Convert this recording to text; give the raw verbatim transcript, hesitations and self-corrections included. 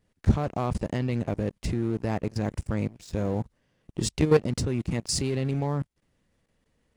cut off the ending of it to that exact frame. So just do it until you can't see it anymore.